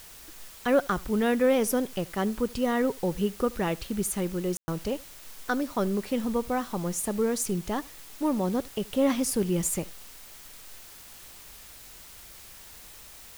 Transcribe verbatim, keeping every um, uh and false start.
আৰু আপোনাৰ দৰে এজন একাণপতীয়া আৰু অভিজ্ঞ প্ৰাৰ্থী বিচাৰিবলৈ যাওঁতে আমি সন্মুখীন হ'ব পৰা সমস্যাবোৰৰ চিন্তা মোৰ মনত একেৰাহে চলি আছে।